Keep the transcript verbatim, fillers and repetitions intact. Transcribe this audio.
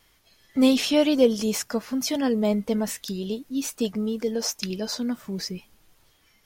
Nei fiori del disco funzionalmente maschili gli stigmi dello stilo sono fusi.